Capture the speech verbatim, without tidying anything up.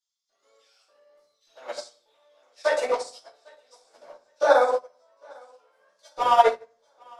Hello. Bye.